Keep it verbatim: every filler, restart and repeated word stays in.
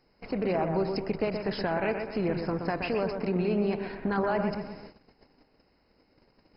В октябре госсекретарь США Рекс Тиллерсон сообщил о стремлении наладить